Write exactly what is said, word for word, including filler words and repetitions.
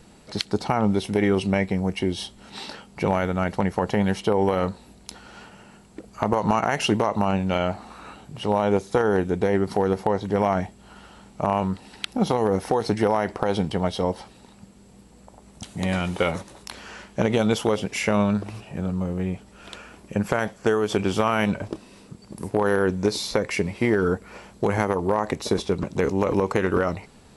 Just the time of this video's making, which is July the ninth, twenty fourteen. They're still. Uh, I bought my. I actually bought mine uh, July the third, the day before the Fourth of July. Um, that's over a Fourth of July present to myself. And uh, and again, this wasn't shown in the movie. In fact, there was a design where this section here would have a rocket system that lo located around